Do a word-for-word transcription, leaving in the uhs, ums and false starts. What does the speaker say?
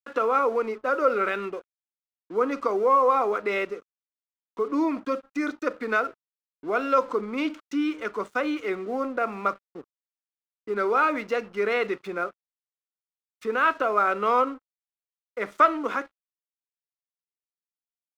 tawa woni ɗaɗol rendo woni ko woowa waɗeede ko ɗum tottirta pinal walla ko mitti e ko fayi e ngundam makko ina waawi jaggireede pinal fina tawa noon e fannu